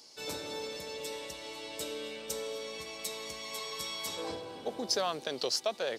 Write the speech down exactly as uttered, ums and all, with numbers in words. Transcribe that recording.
Pokud se vám tento statek